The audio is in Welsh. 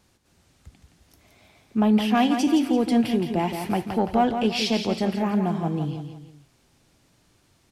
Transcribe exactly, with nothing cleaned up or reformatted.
Mae'n rhaid iddi fod yn rhywbeth mae pobl eisiau bod yn rhan ohoni.